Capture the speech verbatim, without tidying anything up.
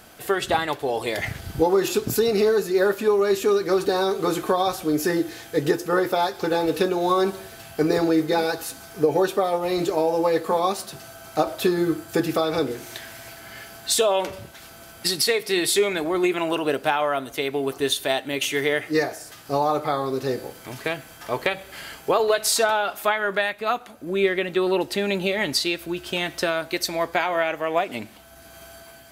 First dyno pole here. What we're seeing here is the air-fuel ratio that goes down, goes across. We can see it gets very fat, clear down to ten to one. And then we've got the horsepower range all the way across up to fifty-five hundred. So, is it safe to assume that we're leaving a little bit of power on the table with this fat mixture here? Yes, a lot of power on the table. Okay, okay. Well, let's uh, fire her back up. We are going to do a little tuning here and see if we can't uh, get some more power out of our Lightning.